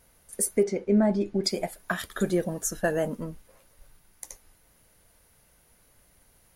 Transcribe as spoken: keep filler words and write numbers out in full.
Es ist bitte immer die U T F acht Kodierung zu verwenden.